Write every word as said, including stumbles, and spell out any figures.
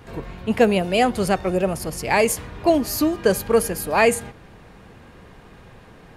encaminhamentos a programas sociais, consultas processuais,